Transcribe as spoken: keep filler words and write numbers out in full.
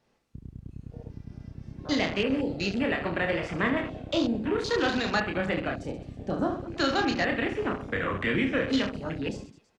La tele, el vídeo, la compra de la semana e incluso los neumáticos del coche. Todo, todo a mitad de precio. ¿Pero qué dices? Lo que oyes.